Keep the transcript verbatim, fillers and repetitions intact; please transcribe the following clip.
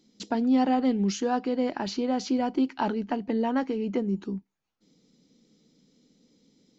Espainiarraren museoak ere hasiera-hasieratik argitalpen lanak egiten ditu.